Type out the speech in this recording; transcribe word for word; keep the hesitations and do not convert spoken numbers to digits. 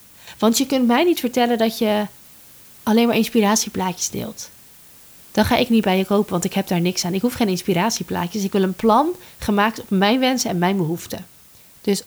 Want je kunt mij niet vertellen dat je alleen maar inspiratieplaatjes deelt. Dan ga ik niet bij je kopen, want ik heb daar niks aan. Ik hoef geen inspiratieplaatjes. Ik wil een plan gemaakt op mijn wensen en mijn behoeften. Dus